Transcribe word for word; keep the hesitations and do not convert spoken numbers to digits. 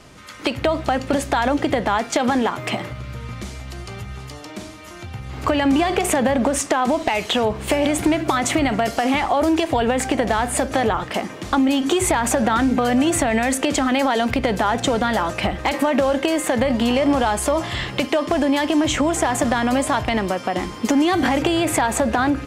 TikTok पर पुरस्कारों की तादाद चौवन लाख है। कोलंबिया के सदर गुस्टावो पेट्रो फहरिस्त में पांचवें नंबर पर हैं और उनके फॉलोअर्स की तादाद सत्तर लाख है। अमरीकी सियासतदान बर्नी सैंडर्स के चाहने वालों की तादाद चौदह लाख है। एक्वाडोर के सदर गिलेर्मो लासो टिकटॉक पर दुनिया के मशहूर सियासतदानों में सातवें नंबर पर हैं। दुनिया भर के ये सियासतदान